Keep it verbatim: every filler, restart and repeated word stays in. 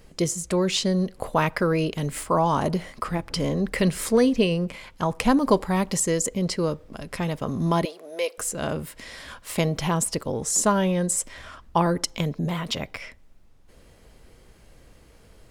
Distortion, quackery, and fraud crept in, conflating alchemical practices into a, a kind of a muddy mix of fantastical science, art, and magic.